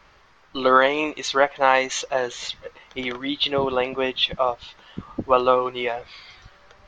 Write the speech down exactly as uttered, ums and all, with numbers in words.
Lorraine is recognized as a regional language of Wallonia.